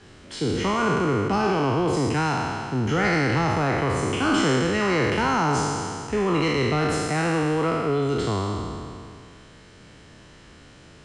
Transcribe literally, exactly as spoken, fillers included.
to try to put a boat on a horse and cart and drag it halfway across the country, but now we have cars who want to get their boats out of the water all the time.